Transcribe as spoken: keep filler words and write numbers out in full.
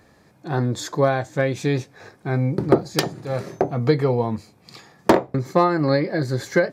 and square faces, and that's just a, a bigger one. And finally, as the stretch